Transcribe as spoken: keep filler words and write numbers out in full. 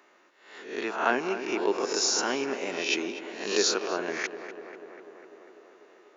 If only people put the same energy and discipline and